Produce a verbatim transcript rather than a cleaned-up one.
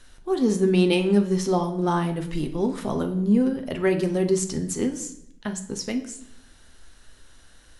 What is the meaning of this long line of people following you at regular distances? Asked the Sphinx.